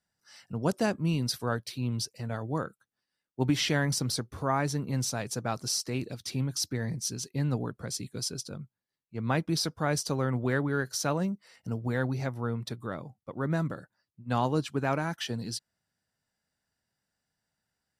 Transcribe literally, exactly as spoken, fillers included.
and what that means for our teams and our work. We'll be sharing some surprising insights about the state of team experiences in the WordPress ecosystem. You might be surprised to learn where we're excelling and where we have room to grow. But remember, knowledge without action is